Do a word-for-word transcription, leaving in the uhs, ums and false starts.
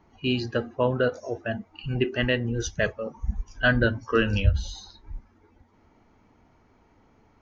He is the founder of an independent newspaper, "London Green News".